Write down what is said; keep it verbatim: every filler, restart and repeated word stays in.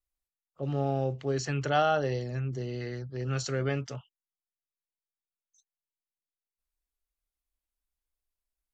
como pues entrada de, de, de nuestro evento.